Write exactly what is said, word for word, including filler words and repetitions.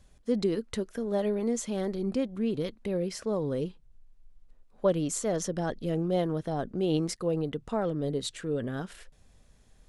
The Duke took the letter in his hand and did read it very slowly. What he says about young men without means going into Parliament is true enough.